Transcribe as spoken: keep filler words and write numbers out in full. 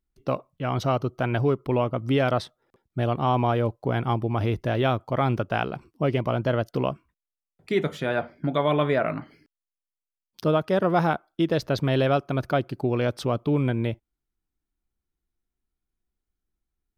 ja on saatu tänne huippuluokan vieras. Meillä on A-maajoukkueen ampumahiihtäjä Jaakko Ranta täällä. Oikein paljon tervetuloa. Kiitoksia ja mukava olla vieraana. Tota, kerro vähän itsestäsi, meillä ei välttämättä kaikki kuulijat sua tunne, niin